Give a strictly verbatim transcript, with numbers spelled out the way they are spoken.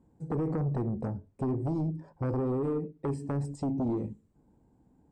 Mi estas tre kontenta, ke vi ree estas ĉi tie.